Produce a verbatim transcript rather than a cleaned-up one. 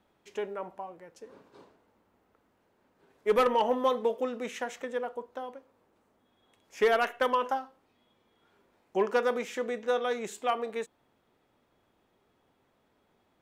লিস্টের নাম পাওয়া গেছে। এবার মোহাম্মদ বকুল বিশ্বাসকে জেরা করতে হবে, সে আর একটা মাথা। কলকাতা বিশ্ববিদ্যালয় ইসলামিক